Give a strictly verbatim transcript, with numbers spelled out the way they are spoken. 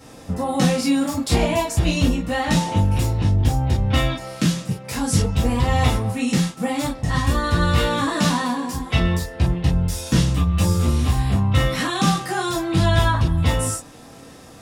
Boys, you don't text me back because your battery ran out. How come I